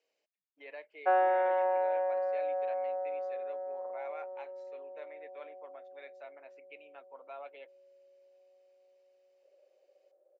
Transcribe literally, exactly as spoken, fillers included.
Y era que una vez yo entregaba el parcial, literalmente mi cerebro borraba absolutamente toda la información del examen, así que ni me acordaba que